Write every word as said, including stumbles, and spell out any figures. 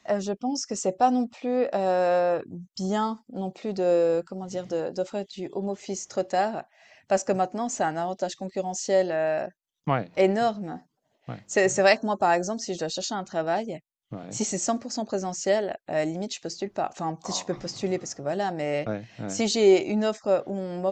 Heu, je pense que c'est pas non plus, heu, bien non plus de comment dire? De d'offrir du home office trop tard, parce que maintenant c'est un avantage concurrentiel, heu, Ouais, énorme. ouais, C'est ouais, c'est vrai que moi, par exemple, si je dois chercher un travail, ouais. si c'est cent pour cent présentiel, heu, limite je postule pas. Enfin, peut-être je peux Oh, postuler parce que voilà, mais ouais, ouais. si j'ai une offre où on